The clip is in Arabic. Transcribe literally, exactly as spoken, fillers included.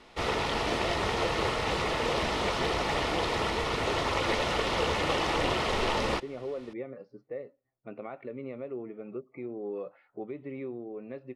هو اللي بيعمل اسيستات، ما انت معاك لامين يامال وليفاندوسكي وبيدري والناس دي